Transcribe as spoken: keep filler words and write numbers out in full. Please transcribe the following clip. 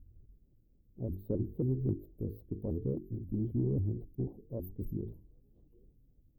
Als solcher wird das Gebäude im Wiehlur-Handbuch aufgeführt.